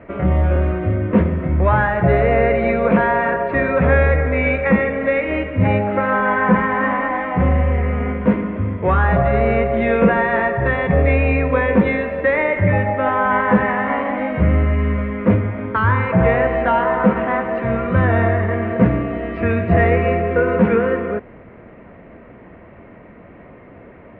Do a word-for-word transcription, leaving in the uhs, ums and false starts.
Why did you have to hurt me and make me cry? Why did you laugh at me when you said goodbye? I guess I'll have to learn to take the good with